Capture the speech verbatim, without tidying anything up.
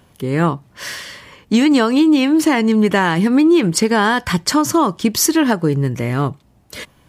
게요. 윤영희님 사연입니다. 현미님, 제가 다쳐서 깁스를 하고 있는데요.